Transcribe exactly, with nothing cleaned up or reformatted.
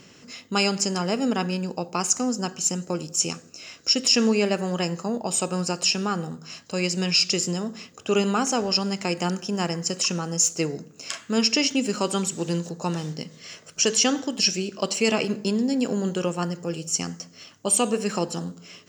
mający na lewym ramieniu opaskę z napisem Policja. Przytrzymuje lewą ręką osobę zatrzymaną, to jest mężczyznę, który ma założone kajdanki na ręce trzymane z tyłu. Mężczyźni wychodzą z budynku komendy. W przedsionku drzwi otwiera im inny nieumundurowany policjant. Osoby wychodzą.